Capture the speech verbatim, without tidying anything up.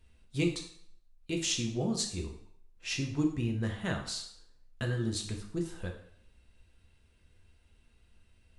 Yet, if she was ill, she would be in the house, and Elizabeth with her.